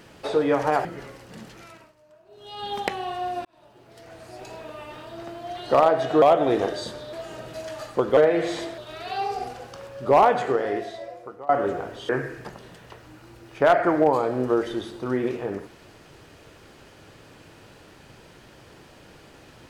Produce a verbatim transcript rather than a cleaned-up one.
So you'll have God's godliness for grace, God's grace for godliness. Chapter one, verses three and four.